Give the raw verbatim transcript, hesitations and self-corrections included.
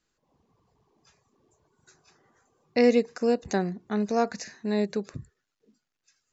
эрик клэптон анплагд на ютуб